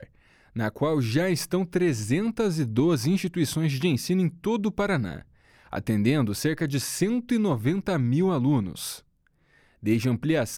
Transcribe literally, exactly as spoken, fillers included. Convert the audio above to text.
na qual já estão trezentas e doze instituições de ensino em todo o Paraná, atendendo cerca de cento e noventa mil alunos. Desde a ampliação